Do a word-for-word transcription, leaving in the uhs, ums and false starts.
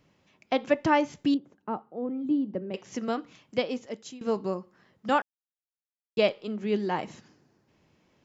Advertised speeds are only the maximum that is achievable, not get in real life.